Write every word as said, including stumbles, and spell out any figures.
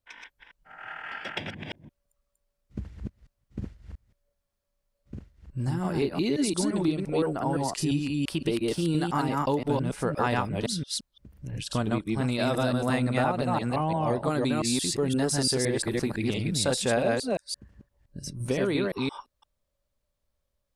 Now, it is going to be important to always keep, keep a keen eye open for Ionotus. There's going to be plenty of them laying about, and they are going to be super necessary to complete the game, such as this very